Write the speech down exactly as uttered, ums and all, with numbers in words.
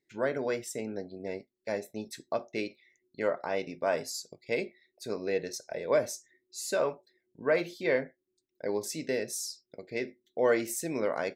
right away saying that you guys need to update your iDevice, okay, to the latest iOS. So right here, I will see this, okay, or a similar icon